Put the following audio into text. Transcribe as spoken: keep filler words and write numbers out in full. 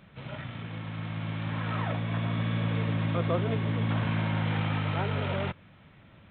Oh, doesn't it?